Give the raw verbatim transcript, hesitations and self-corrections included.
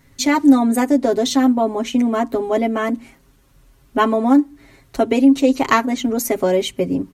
شب نامزد داداشم با ماشین اومد دنبال من و مامان تا بریم کیک عقدشون رو سفارش بدیم.